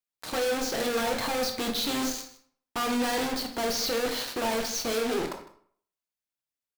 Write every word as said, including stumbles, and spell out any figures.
Plains and lighthouse beaches are manned by surf lifesaving